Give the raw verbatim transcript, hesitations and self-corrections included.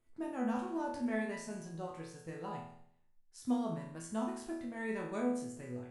Men are not allowed to marry their sons and daughters as they like. Small men must not expect to marry their worlds as they like.